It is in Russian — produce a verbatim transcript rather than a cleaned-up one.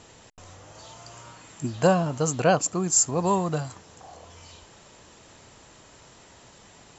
да да здравствует свобода!